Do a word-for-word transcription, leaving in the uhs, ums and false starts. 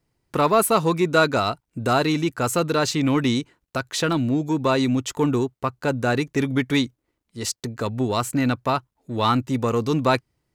ಪ್ರವಾಸ ಹೋಗಿದ್ದಾಗ ದಾರಿಲಿ ಕಸದ್ ರಾಶಿ ನೋಡಿ ತಕ್ಷಣ ಮೂಗು ಬಾಯಿ ಮುಚ್ಕೊಂಡು ಪಕ್ಕದ್ ದಾರಿಗ್ ತಿರುಗ್ಬಿಟ್ವಿ. ಎಷ್ಟ್ ಗಬ್ಬು ವಾಸ್ನೆನಪ, ವಾಂತಿ ಬರೋದೊಂದ್ ಬಾಕಿ.